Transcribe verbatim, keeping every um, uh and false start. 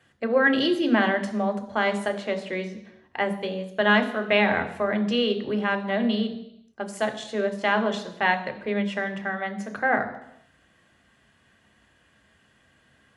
It were an easy matter to multiply such histories as these, but I forbear, for indeed we have no need of such to establish the fact that premature interments occur.